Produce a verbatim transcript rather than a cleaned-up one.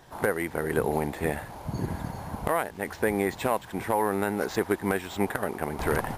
Very, very little wind here. Alright, next thing is charge controller, and then let's see if we can measure some current coming through it.